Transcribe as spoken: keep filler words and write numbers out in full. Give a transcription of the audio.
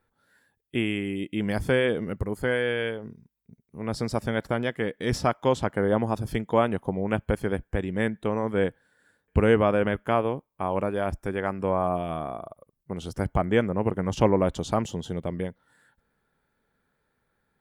Y, y me hace, me produce una sensación extraña que esa cosa que veíamos hace cinco años como una especie de experimento, ¿no? De prueba de mercado, ahora ya esté llegando a... Bueno, se está expandiendo, ¿no? Porque no solo lo ha hecho Samsung, sino también...